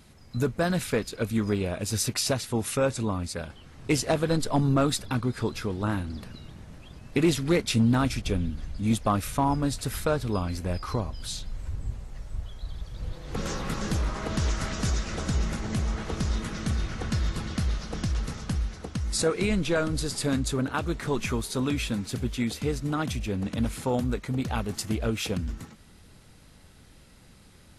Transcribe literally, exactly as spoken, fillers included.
The benefit of urea as a successful fertilizer is evident on most agricultural land. It is rich in nitrogen, used by farmers to fertilize their crops. So Ian Jones has turned to an agricultural solution to produce his nitrogen in a form that can be added to the ocean.